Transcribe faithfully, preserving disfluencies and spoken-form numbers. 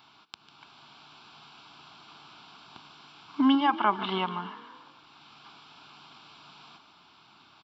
у меня проблемы